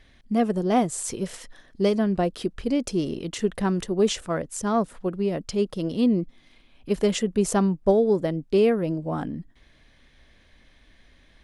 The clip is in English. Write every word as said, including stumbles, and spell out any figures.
Nevertheless, if, led on by cupidity, it should come to wish for itself what we are taking in, if there should be some bold and daring one,